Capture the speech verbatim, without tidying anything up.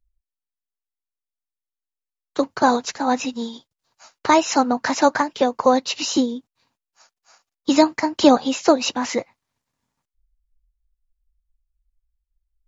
Docker を使わずに Python の仮想環境を構築し、依存関係をインストールします。